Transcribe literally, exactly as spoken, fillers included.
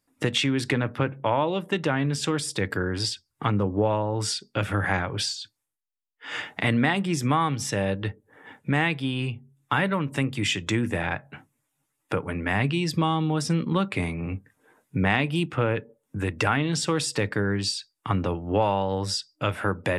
that she was going to put all of the dinosaur stickers on the walls of her house. And Maggie's mom said, "Maggie, I don't think you should do that." But when Maggie's mom wasn't looking, Maggie put the dinosaur stickers on the walls of her bedroom.